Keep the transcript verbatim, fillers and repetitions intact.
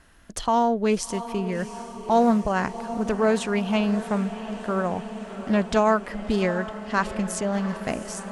a tall, wasted figure, all in black, with a rosary hanging from the girdle, and a dark beard half concealing the face.